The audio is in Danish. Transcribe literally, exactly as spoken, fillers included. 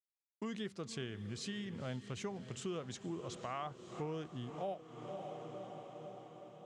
Udgifter til medicin og inflation betyder, at vi skal ud og spare både i år